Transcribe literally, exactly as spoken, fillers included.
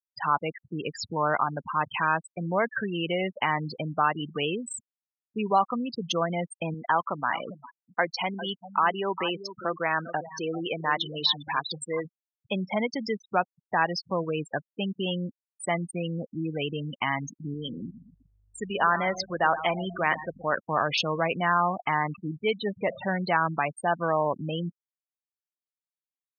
topics we explore on the podcast in more creative and embodied ways, we welcome you to join us in Alchemize, our ten-week audio-based program of daily imagination practices intended to disrupt status quo ways of thinking, sensing, relating, and being. To be honest, without any grant support for our show right now, and we did just get turned down by several main